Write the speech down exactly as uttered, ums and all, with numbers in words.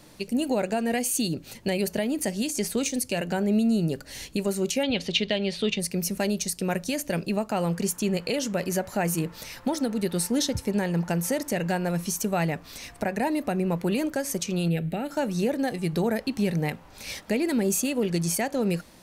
и книгу «Органы России». На ее страницах есть и сочинский орган-именинник. Его звучание в сочетании с Сочинским симфоническим оркестром и вокалом Кристины Эшба из Абхазии можно будет услышать в финальном концерте органного фестиваля. В программе помимо Пуленко сочинения Баха, Вьерна, Видора и Пирне. Галина Моисеева, Ольга Десятова, Михаил